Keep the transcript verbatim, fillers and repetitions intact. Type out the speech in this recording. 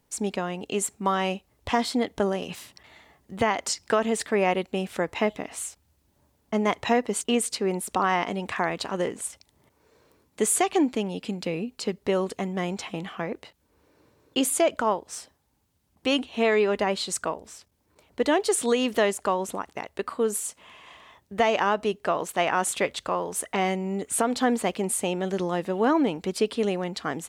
me going is my passionate belief that God has created me for a purpose, and that purpose is to inspire and encourage others. The second thing you can do to build and maintain hope is set goals. Big, hairy, audacious goals. But don't just leave those goals like that, because they are big goals, they are stretch goals, and sometimes they can seem a little overwhelming, particularly when times